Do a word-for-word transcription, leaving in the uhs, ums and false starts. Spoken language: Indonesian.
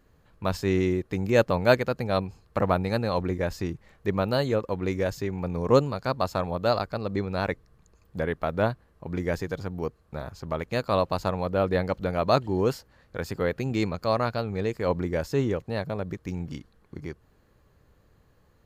masih tinggi atau enggak, kita tinggal perbandingan dengan obligasi. Di mana yield obligasi menurun, maka pasar modal akan lebih menarik daripada obligasi tersebut. Nah, sebaliknya kalau pasar modal dianggap udah nggak bagus, resikonya tinggi, maka orang akan memilih ke obligasi, yieldnya akan lebih tinggi, begitu.